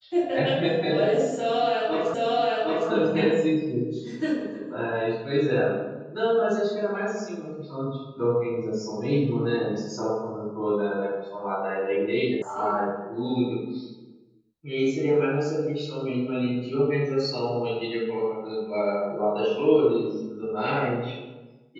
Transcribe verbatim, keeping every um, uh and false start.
Olha só, olha só, ela Falta ver assim, filho. Mas, pois é. Não, mas acho que era mais assim uma questão tipo, da organização mesmo, né? Não sei se ela comentou da, da questão lá da, da igreja, tá? E Sim. tudo. E aí seria mais essa questão mesmo ali de organização, onde iria colocar, por exemplo, lá, lá das flores e tudo mais.